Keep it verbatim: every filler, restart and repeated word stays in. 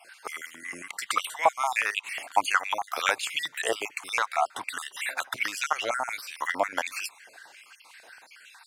une multiple histoire hein, est entièrement gratuite, elle est ouverte à, toutes les, à tous les âges, hein, c'est vraiment une magnifique.